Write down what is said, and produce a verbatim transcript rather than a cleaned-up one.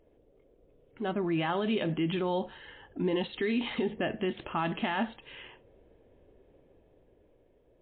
Now, the reality of digital ministry is that this podcast